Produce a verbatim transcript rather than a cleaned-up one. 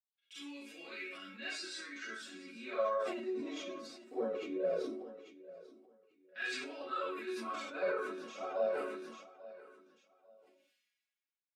To avoid unnecessary trips to the E R and admissions for G S. As you all know, it is much better for the child.